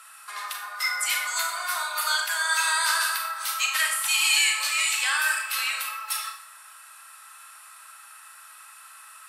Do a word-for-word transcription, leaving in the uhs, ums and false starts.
Тепло молока и красивую яркую